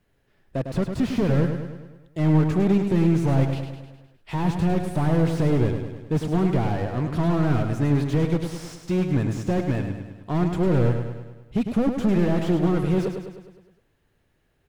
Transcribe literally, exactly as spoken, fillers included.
that took to shitter and were tweeting things like hashtag fire Saban. This one guy, I'm calling out, his name is Jacob Stegman, Stegman, on Twitter. He quote tweeted actually one of his